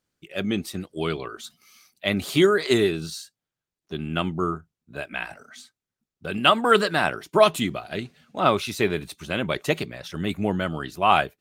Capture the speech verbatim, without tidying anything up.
the Edmonton Oilers. And here is the number that matters. The number that matters, brought to you by, well, I should say that it's presented by Ticketmaster. Make more memories live.